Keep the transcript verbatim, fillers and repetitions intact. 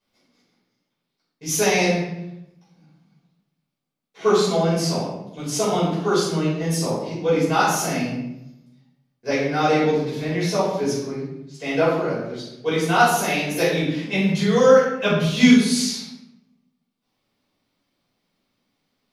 He's saying personal insult. When someone personally insults, what he's not saying that you're not able to defend yourself physically, stand up for others. What he's not saying is that you endure abuse